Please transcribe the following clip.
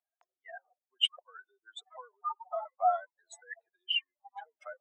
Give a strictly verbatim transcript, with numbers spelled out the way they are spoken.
Yeah. Which part? There's a part with the Combine is that could issue between five